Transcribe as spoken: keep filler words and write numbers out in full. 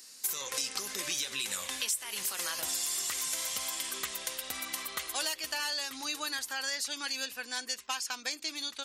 Y Cope Villablino. Estar informado. Hola, ¿qué tal? Muy buenas tardes. Soy Maribel Fernández. Pasan veinte minutos